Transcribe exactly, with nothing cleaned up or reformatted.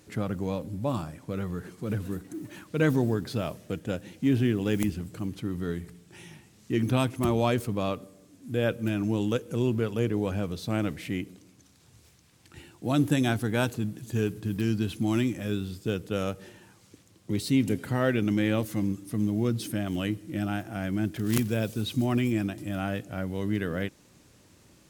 try to go out and buy whatever whatever whatever works out. But uh, usually the ladies have come through very. You can talk to my wife about that, and then we'll a little bit later we'll have a sign-up sheet. One thing I forgot to to, to do this morning is that uh, received a card in the mail from, from the Woods family, and I, I meant to read that this morning, and and I, I will read it right.